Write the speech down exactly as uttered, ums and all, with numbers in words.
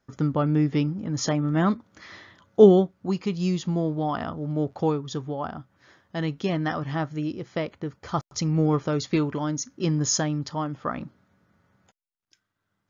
of them by moving in the same amount, or we could use more wire or more coils of wire. And again, that would have the effect of cutting more of those field lines in the same time frame.